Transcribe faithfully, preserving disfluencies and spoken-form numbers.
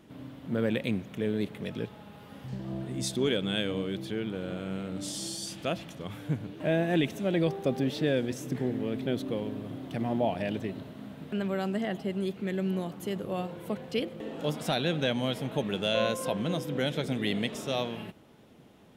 med veldig enkle virkemidler. Historien er jo utrolig sterk da. Jeg likte veldig godt at du ikke visste hvor Knausgård, hvem han var hele tiden. Hvordan det hele tiden gikk mellom nåtid og fortid. Og særlig det med å liksom koble det sammen, altså det ble en slags remix av